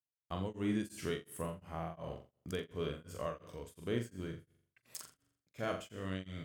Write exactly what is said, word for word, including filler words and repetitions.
I'm gonna read it straight from how they put it in this article. So basically, capturing